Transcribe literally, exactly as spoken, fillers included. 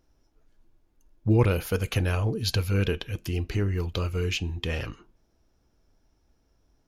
Water for the canal is diverted at the Imperial Diversion Dam.